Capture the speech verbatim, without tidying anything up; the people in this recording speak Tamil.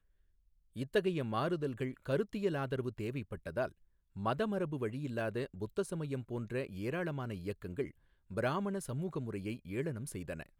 இத்தகைய மாறுதல்கள் கருத்தியல் ஆதரவு தேவைப்பட்டதால், மதமரபு வழியில்லாத புத்த சமயம் போன்ற ஏராளமான இயக்கங்கள் பிராமண சமூக முறையை ஏளனம் செய்தன.